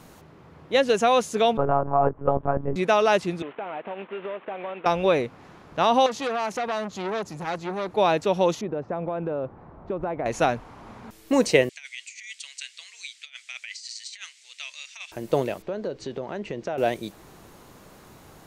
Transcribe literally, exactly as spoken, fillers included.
淹水超过十公分，然后它会自动发信息到赖群组上来通知说相关单位，然后后续的话，消防局或警察局会过来做后续的相关的救灾改善。目前大园区中正东路一段八百四十巷国道二号涵洞两端的自动安全栅栏已